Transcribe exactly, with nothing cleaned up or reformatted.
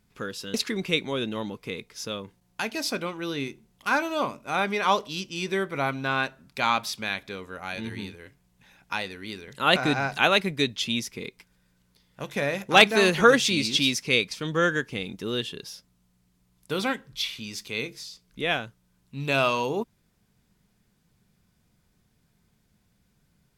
person. Ice cream cake more than normal cake, so. I guess I don't really, I don't know. I mean, I'll eat either, but I'm not gobsmacked over either, mm-hmm. either. Either, either. I like, uh, a, I like a good cheesecake. Okay. Like the Hershey's cheese. cheesecakes from Burger King. Delicious. Those aren't cheesecakes. Yeah. No.